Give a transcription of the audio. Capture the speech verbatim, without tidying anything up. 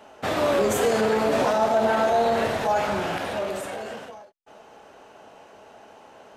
We still have another partner.